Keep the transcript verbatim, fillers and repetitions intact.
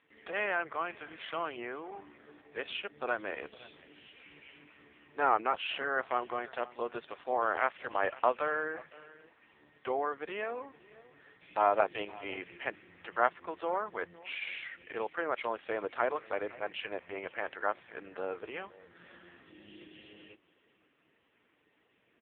Today I'm going to be showing you this ship that I made. Now, I'm not sure if I'm going to upload this before or after my other door video, uh, that being the pantographical door, which it'll pretty much only say in the title because I didn't mention it being a pantograph in the video.